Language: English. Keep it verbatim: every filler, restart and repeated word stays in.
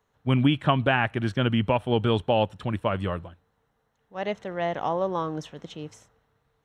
When we come back, it is going to be Buffalo Bills ball at the twenty-five yard line. What if the red all along was for the Chiefs?